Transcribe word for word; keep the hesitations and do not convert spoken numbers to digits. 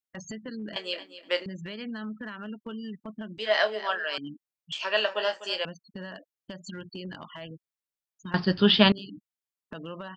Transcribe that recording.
حسيت ال يعني بن بالنسبة لي إن أنا ممكن أعمله كل فترة كبيرة أوي مرّة يعني، مش حاجة اللي آكلها كتير بس كده تحس روتين أو حاجة، ما حسيتوش يعني تجربة